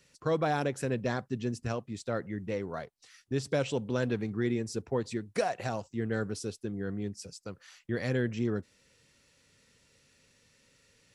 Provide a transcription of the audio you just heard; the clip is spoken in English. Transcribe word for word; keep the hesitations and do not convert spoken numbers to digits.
probiotics and adaptogens to help you start your day right. This special blend of ingredients supports your gut health, your nervous system, your immune system, your energy,